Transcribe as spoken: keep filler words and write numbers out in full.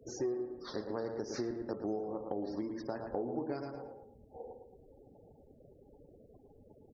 ser é que vai aquecer a borra ao vinho que está ao bagaço.